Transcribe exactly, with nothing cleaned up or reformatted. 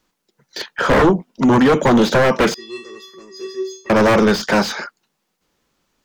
Howe murió cuando estaba persiguiendo a los franceses para darles caza.